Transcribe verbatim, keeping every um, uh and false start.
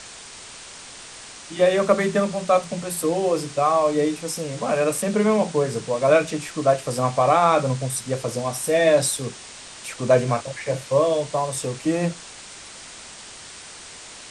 E aí eu acabei tendo contato com pessoas e tal, e aí, tipo assim, mano, era sempre a mesma coisa, pô, a galera tinha dificuldade de fazer uma parada, não conseguia fazer um acesso, dificuldade de matar um chefão, tal, não sei o quê.